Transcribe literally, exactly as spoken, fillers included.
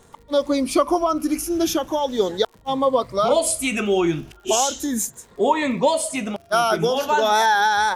A**ına koyayım Şako Mantrix'in de Şako alıyorsun. Yapma bak lan. Ghost yedim o oyun. Artist. Oyun Ghost yedim. Ya Ghost bu.